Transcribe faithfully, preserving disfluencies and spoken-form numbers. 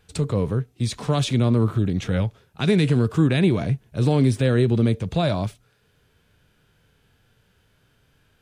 took over. He's crushing it on the recruiting trail. I think they can recruit anyway, as long as they're able to make the playoff.